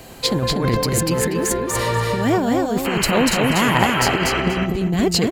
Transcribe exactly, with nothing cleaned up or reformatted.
Aboard a Disney cruise? Well, well, if I told you that, it wouldn't be magic.